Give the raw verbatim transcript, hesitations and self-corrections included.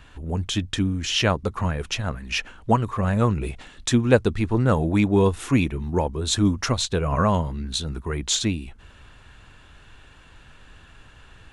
wanted to shout the cry of challenge, one cry only, to let the people know we were freedom robbers who trusted our arms and the great sea.